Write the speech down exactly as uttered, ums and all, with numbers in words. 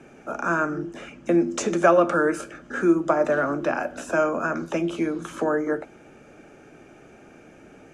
um, in, to developers who buy their own debt. So um, thank you for your